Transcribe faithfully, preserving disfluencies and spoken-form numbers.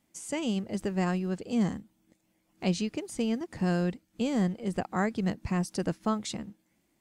same as the value of n. As you can see in the code, n is the argument passed to the function.